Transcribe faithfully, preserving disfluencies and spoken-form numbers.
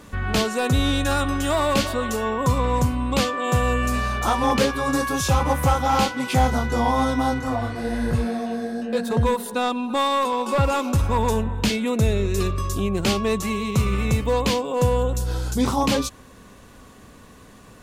نازنینم یا تو یا من، اما بدون تو شبا فقط میکردم دائما دانه. به تو گفتم باورم کن میونه این همه دیوار، میخوامش